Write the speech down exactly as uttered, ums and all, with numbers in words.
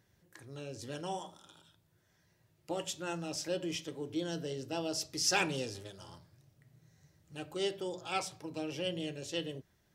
Звено почна на следващата година да издава списание Звено, на което аз в продължение на седем